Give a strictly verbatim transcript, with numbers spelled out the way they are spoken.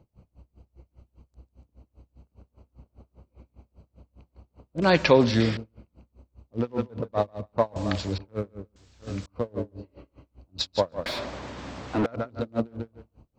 Then I told you a little bit about the problems with her and crows and sparks. And that is another